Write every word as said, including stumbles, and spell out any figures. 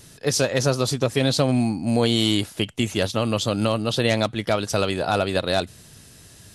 Esa- esas dos situaciones son muy ficticias, ¿no? No son, no, no serían aplicables a la vida, a la vida real.